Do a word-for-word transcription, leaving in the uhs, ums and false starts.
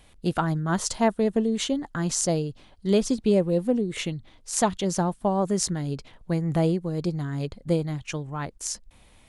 If I must have revolution, I say, let it be a revolution such as our fathers made when they were denied their natural rights.